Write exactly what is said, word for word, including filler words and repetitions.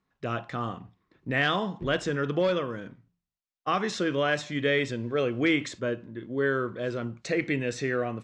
dot com. Now, let's enter the boiler room. Obviously, the last few days and really weeks, but we're, as I'm taping this here on the